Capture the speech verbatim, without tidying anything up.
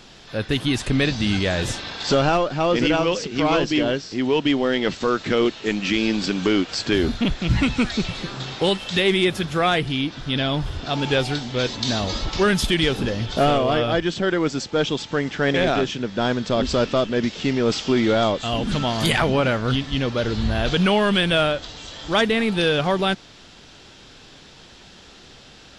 I think he is committed to you guys. So how how is and it out will, surprise, he will be, guys? He will be wearing a fur coat and jeans and boots, too. Well, Davey, it's a dry heat, you know, out in the desert, but no. We're in studio today. So, oh, I, uh, I just heard it was a special spring training yeah. edition of Diamond Talk, so I thought maybe Cumulus flew you out. Oh, come on. Yeah, whatever. You, you know better than that. But Norm and, uh, right, Danny, the hardline